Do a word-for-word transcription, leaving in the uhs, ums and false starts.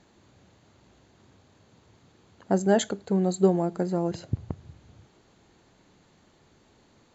а знаешь как ты у нас дома оказалась